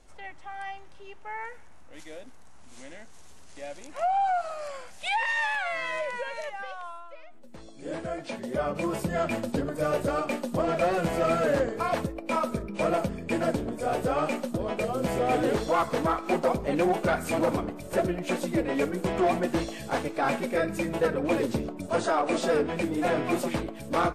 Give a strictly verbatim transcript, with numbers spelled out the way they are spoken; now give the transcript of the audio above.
Mister Timekeeper. Very good. The winner, Gabby.